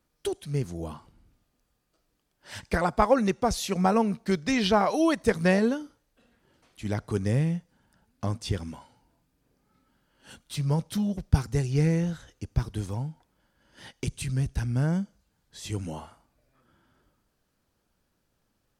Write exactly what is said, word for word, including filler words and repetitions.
toutes mes voies. Car la parole n'est pas sur ma langue que déjà, ô Éternel, tu la connais entièrement. Tu m'entoures par derrière et par devant, et tu mets ta main sur moi.